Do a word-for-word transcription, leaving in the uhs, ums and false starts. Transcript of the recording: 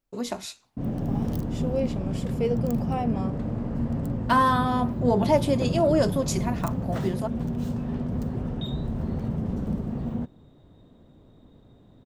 个小时。是为什么？是飞得更快吗？啊、呃，我不太确定，因为我有做其他的航空，比如说。